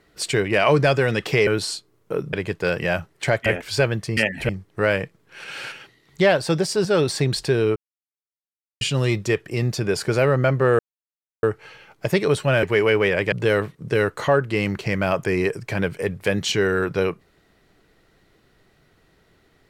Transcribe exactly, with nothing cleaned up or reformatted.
It's true. Yeah. Oh, now they're in the caves. Uh, to get the yeah track yeah. seventeen. Yeah. Right. Yeah. So this is oh seems to occasionally dip into this because I remember. I think it was when I wait wait wait I got their their card game came out. The kind of adventure the.